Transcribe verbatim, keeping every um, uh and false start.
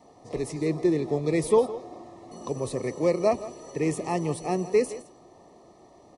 Presidente del Congreso, como se recuerda, tres años antes,